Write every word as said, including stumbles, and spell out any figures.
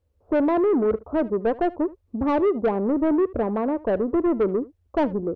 ସେମାନେ ମୂର୍ଖ ଯୁବକକୁ ଭାରି ଜ୍ଞାନୀ ବୋଲି ପ୍ରମାଣ କରିଦେବେ ବୋଲି କହିଲେ।